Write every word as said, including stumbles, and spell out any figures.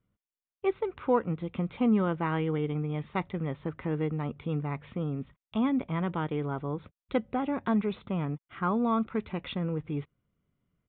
It's important to continue evaluating the effectiveness of COVID nineteen vaccines and antibody levels to better understand how long protection with these